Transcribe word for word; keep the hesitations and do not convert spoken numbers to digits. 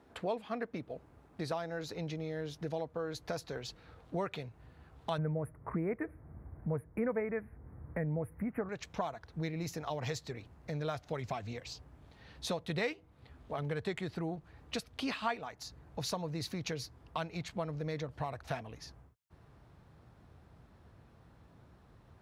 twelve hundred people, designers, engineers, developers, testers, working on the most creative, most innovative, and most feature-rich product we released in our history in the last forty-five years. So today, well, I'm going to take you through just key highlights of some of these features on each one of the major product families.